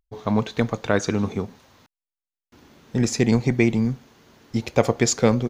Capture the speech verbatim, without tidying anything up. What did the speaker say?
há muito tempo atrás ali no rio. Ele seria um ribeirinho e que estava pescando